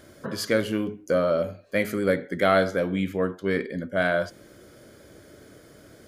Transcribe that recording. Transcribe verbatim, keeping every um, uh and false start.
The schedule, uh, thankfully, like the guys that we've worked with in the past